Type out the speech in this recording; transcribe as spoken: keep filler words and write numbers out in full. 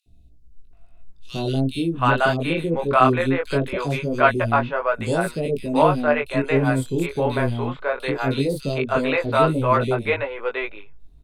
ਹਾਲਾਂਕਿ ਮੁਕਾਬਲੇ ਦੇ ਪ੍ਰਤੀ ਉਹ ਵੀ ਘੱਟ ਆਸ਼ਾਵਾਦੀ ਹਨ। ਬਹੁਤ ਸਾਰੇ ਕਹਿੰਦੇ ਹਨ ਕਿ ਉਹ ਮਹਿਸੂਸ ਕਰਦੇ ਹਨ ਕਿ ਅਗਲੇ ਸਾਲ ਦੌੜ ਅੱਗੇ ਨਹੀਂ ਵਧੇਗੀ।